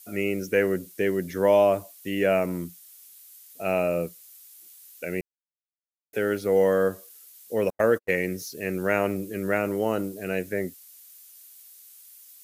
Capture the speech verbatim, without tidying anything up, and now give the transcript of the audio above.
means they would they would draw the um uh I mean Panthers or or the Hurricanes in round in round one, and I think